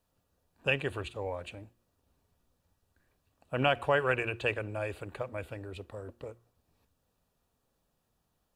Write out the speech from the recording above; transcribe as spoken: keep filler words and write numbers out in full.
Thank you for still watching. I'm not quite ready to take a knife and cut my fingers apart, but